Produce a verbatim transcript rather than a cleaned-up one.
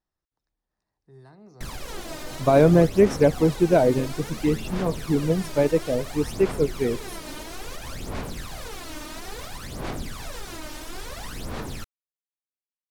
Biometrics refers to the identification of humans by the characteristics or traits.